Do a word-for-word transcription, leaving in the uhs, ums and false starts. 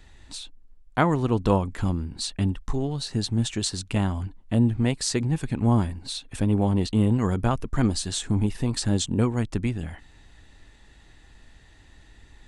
Our little dog comes and pulls his mistress's gown and makes significant whines if anyone is in or about the premises whom he thinks has no right to be there.